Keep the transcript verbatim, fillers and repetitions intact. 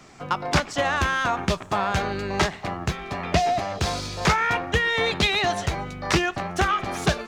I punch out for fun.